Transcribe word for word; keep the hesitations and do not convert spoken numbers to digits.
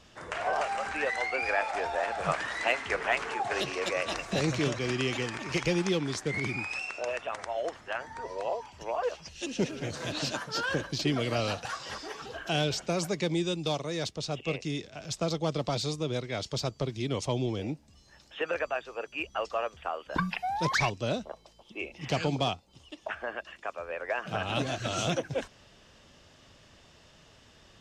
Bon dia, moltes gràcies, eh? Però thank you, thank you, que diria aquell. Thank you, que diria aquell. Què, què diria el mister Bean? Eh, ja, oh, thank you, oh, sí, m'agrada. Estàs de camí d'Andorra i has passat per aquí. Estàs a quatre passes de Berga, has passat per aquí, no? Fa un moment. Sempre que passo per aquí, el cor em salta. Et salta? Sí. I cap on va? Cap a Berga. Ah, ah.